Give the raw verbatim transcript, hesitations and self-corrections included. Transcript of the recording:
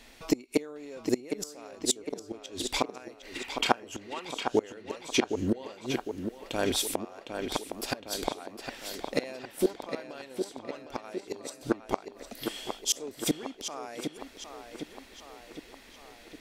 the area of the inside circle, which is pi times one squared, that's just one times five times five times pi, and four pi minus one pi is three pi. So three pi